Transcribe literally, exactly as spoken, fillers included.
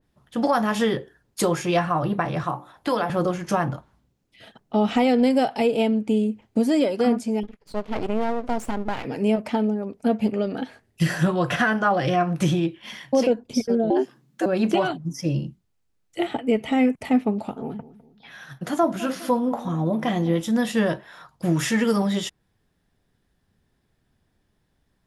就不管它是九十也好，一百也好，对我来说都是赚的。哦，还有那个 A M D，不是有一个人经常说他一定要到三百嘛？你有看那个那个评论吗？我看到了 A M D，这个我的天是呐，对一波这样行情。这还也太太疯狂了。它倒不是疯狂，我感觉真的是股市这个东西是